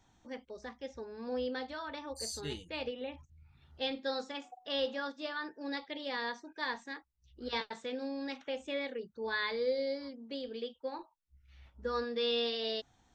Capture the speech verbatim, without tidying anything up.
esposas que son muy mayores o que son Sí, estériles. Entonces ellos llevan una criada a su casa y hacen una especie de ritual bíblico donde